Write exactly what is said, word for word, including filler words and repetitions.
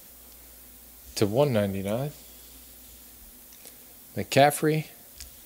to one ninety-nine. McCaffrey